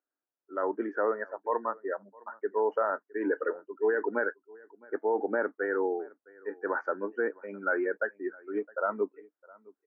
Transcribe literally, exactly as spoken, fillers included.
la he utilizado en esa forma, digamos, más que todo, o sea, sí, le pregunto qué voy a comer, qué puedo comer, pero este, basándose en la dieta que yo estoy esperando, que